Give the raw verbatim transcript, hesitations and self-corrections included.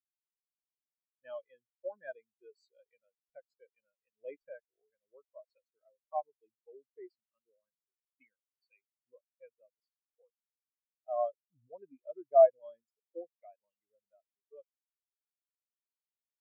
Now, in formatting this uh, in a text in a in LaTeX or in a word processor, I would probably boldface and underline the word theorem and say, "Look, heads up, this is important." Uh, one of the other guidelines, the fourth guideline you read about in your book,